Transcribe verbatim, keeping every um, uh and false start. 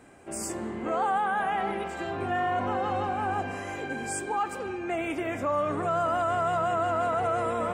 So right together is what made it all right.